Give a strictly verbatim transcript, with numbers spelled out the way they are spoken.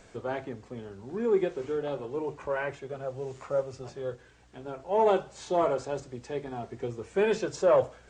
the vacuum cleaner and really get the dirt out of the little cracks. You're going to have little crevices here. And then all that sawdust has to be taken out because the finish itself